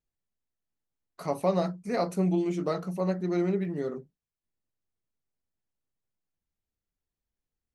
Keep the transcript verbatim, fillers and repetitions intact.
Kafa nakli atın bulunuşu. Ben kafa nakli bölümünü bilmiyorum.